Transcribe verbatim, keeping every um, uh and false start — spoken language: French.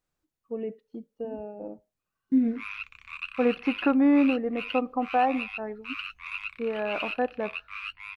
pour les petites, euh, mmh. pour les petites communes ou les médecins de campagne, par exemple. Et euh, en fait, la,